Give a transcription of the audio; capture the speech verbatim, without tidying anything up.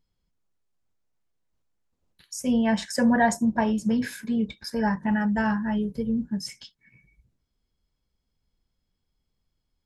Sim, acho que se eu morasse num país bem frio, tipo, sei lá, Canadá, aí eu teria um husky.